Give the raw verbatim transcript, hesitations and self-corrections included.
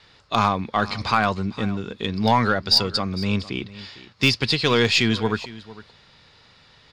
um, are compiled in in, the, in longer episodes on the main feed. These particular issues were. Rec-